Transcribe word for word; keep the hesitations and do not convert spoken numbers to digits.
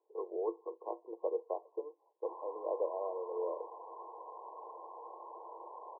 rewards from customer satisfaction than any other airline in the world.